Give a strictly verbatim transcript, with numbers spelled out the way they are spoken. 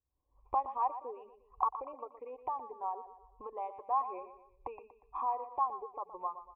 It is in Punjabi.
ਪਰ ਹਰ ਕੋਈ ਆਪਣੇ ਵੱਖਰੇ ਢੰਗ ਨਾਲ ਵਲੈਤਦਾ ਹੈ ਤੇ ਹਰ ਢੰਗ ਸਭਵਾ।